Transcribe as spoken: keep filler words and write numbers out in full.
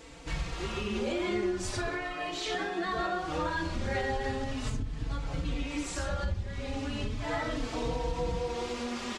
The inspiration of one friend, a piece of dream we can hold.